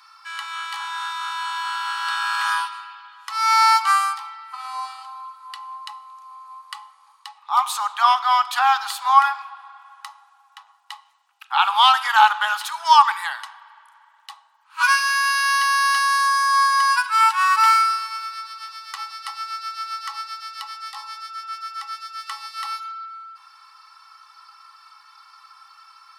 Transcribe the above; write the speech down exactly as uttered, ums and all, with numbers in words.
I'm so doggone tired this morning. I don't want to get out of bed. It's too warm in here.